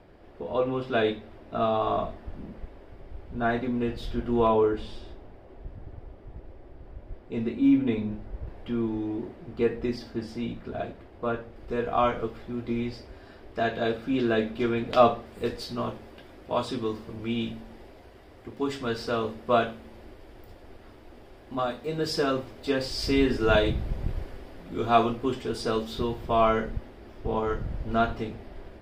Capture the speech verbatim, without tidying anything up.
for almost like uh, ninety minutes to two hours in the evening to get this physique. Like, but there are a few days that I feel like giving up. It's not possible for me to push myself, but my inner self just says like, you haven't pushed yourself so far for nothing.